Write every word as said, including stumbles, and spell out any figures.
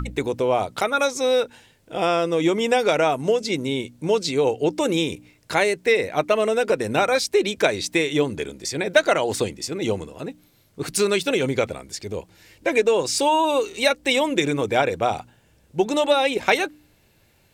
ってことは必ずあの読みながら文字に文字を音に変えて頭の中で鳴らして理解して読んでるんですよね。だから遅いんですよね、読むのはね。普通の人の読み方なんですけど、だけどそうやって読んでるのであれば僕の場合早